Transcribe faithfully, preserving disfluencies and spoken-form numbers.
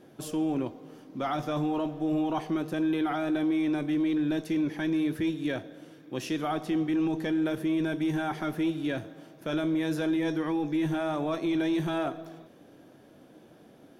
رسوله بعثه ربه رحمة للعالمين بملة حنيفية وشرعة بالمكلفين بها حفية، فلم يزل يدعو بها وإليها